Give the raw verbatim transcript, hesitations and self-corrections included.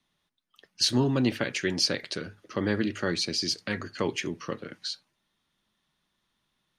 The small manufacturing sector primarily processes agricultural products.